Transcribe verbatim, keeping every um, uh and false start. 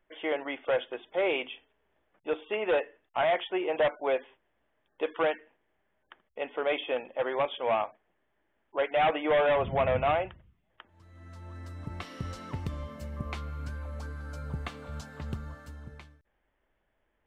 here and refresh this page, you'll see that I actually end up with different information every once in a while. Right now the U R L is one oh nine.